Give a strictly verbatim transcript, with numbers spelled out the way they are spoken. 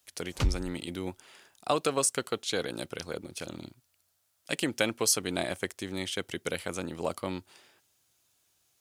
ktorí tam za nimi idú, autovoz kočiar je neprehliadnutelný. Akým ten pôsobí najefektívnejšie pri prechádzaní vlakom,